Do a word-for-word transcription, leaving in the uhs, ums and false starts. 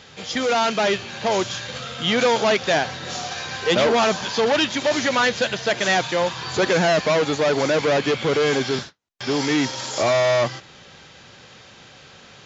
Chewed on by coach. You don't like that. And nope. you want to. So what did you? What was your mindset in the second half, Joe? Second half, I was just like, whenever I get put in, it's just do me. Uh,